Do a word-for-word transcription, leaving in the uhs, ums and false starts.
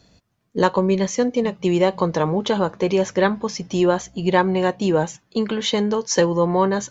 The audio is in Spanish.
La combinación tiene actividad contra muchas bacterias Gram positivas y Gram negativas, incluyendo Pseudomonas